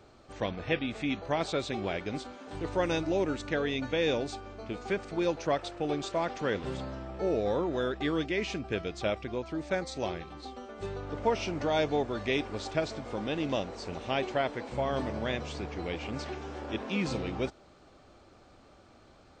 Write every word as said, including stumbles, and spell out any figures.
From heavy feed processing wagons to front-end loaders carrying bales to fifth-wheel trucks pulling stock trailers, or where irrigation pivots have to go through fence lines. The push and drive over gate was tested for many months in high-traffic farm and ranch situations. It easily withstood